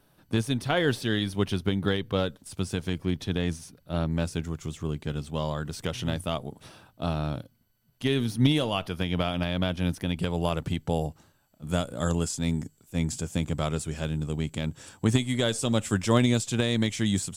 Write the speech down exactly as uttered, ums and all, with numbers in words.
this entire series, which has been great, but specifically today's uh, message, which was really good as well. Our discussion, I thought, uh, gives me a lot to think about, and I imagine it's going to give a lot of people that are listening things to think about as we head into the weekend. We thank you guys so much for joining us today. Make sure you subscribe